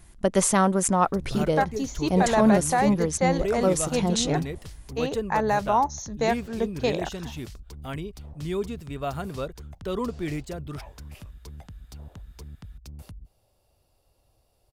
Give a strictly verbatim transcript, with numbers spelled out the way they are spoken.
but the sound was not repeated, and Tonia's fingers needed close attention. Et à l'avance vers le Caire. आणि नियोजित विवाहांवर तरुण पिढीच्या दृष्टी